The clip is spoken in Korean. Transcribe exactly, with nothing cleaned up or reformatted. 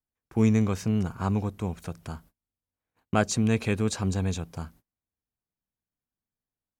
보이는 것은 아무것도 없었다. 마침내 개도 잠잠해졌다.